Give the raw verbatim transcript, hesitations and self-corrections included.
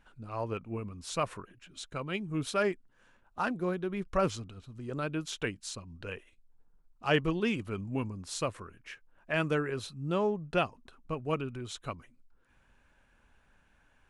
now that women's suffrage is coming, who say, "I'm going to be president of the United States someday. I believe in women's suffrage, and there is no doubt but what it is coming."